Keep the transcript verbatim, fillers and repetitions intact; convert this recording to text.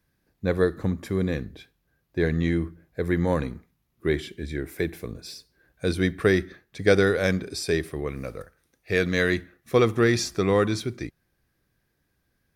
never come to an end. They are new every morning. Great is your faithfulness. As we pray together and say for one another, Hail Mary, full of grace, the Lord is with thee.